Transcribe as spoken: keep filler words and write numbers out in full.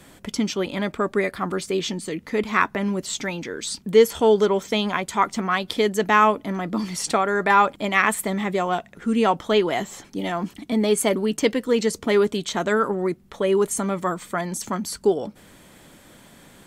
potentially inappropriate conversations that could happen with strangers. This whole little thing I talked to my kids about and my bonus daughter about and asked them, have y'all, who do y'all play with? You know, and they said, we typically just play with each other or we play with some of our friends from school.